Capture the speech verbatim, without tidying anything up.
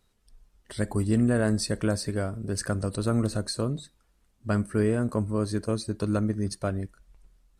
Recollint l'herència clàssica dels cantautors anglosaxons, va influir en compositors de tot l'àmbit hispànic.